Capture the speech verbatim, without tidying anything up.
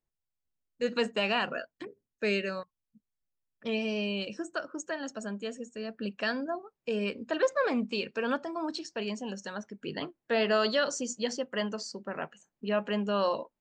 después te agarra. Pero eh, justo, justo en las pasantías que estoy aplicando, eh, tal vez no mentir, pero no tengo mucha experiencia en los temas que piden, pero yo sí, yo sí aprendo súper rápido. Yo aprendo